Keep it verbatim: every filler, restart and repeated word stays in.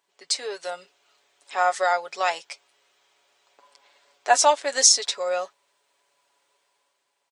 the two of them however I would like. That's all for this tutorial.